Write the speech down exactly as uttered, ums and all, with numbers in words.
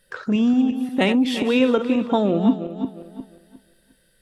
clean, feng shui looking home.